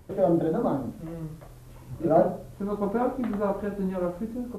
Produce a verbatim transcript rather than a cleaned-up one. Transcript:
faire une vraie demande. Sinon ton père qui vous a appris à tenir la flûte?